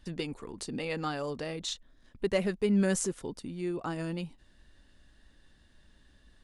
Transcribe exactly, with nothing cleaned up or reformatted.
have been cruel to me in my old age, but they have been merciful to you, Ione.